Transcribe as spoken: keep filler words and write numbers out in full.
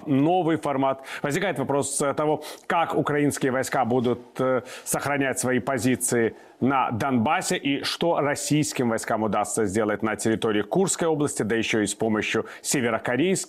новый формат. Возникает вопрос того, как украинские войска будут сохранять свои позиции на Донбассе и что российским войскам удастся сделать на территории Курской области, да еще и с помощью северокорейских